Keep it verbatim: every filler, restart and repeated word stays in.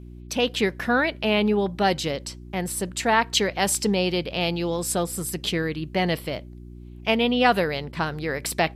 Take your current annual budget and subtract your estimated annual Social Security benefit and any other income you're expecting